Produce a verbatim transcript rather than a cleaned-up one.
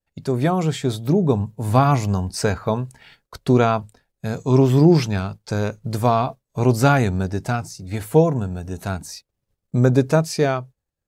I to wiąże się z drugą ważną cechą, która rozróżnia te dwa rodzaje medytacji, dwie formy medytacji. Medytacja